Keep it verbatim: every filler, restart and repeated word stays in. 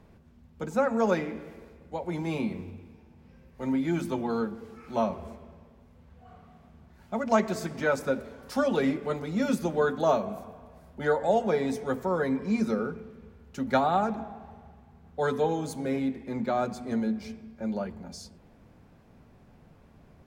But it's not really what we mean when we use the word love. I would like to suggest that truly, when we use the word love, we are always referring either to God or those made in God's image and likeness.